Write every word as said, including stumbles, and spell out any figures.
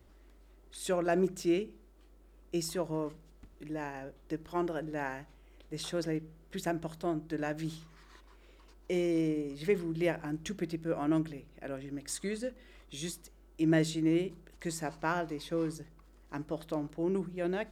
sur l'amitié et sur euh, la, de prendre la, les choses les plus importantes de la vie. Et je vais vous lire un tout petit peu en anglais. Alors, je m'excuse. Juste imaginez que ça parle des choses importantes pour nous. Il y en a